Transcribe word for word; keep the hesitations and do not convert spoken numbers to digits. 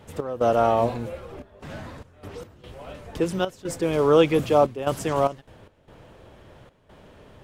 throw that out. And Kismet's just doing a really good job dancing around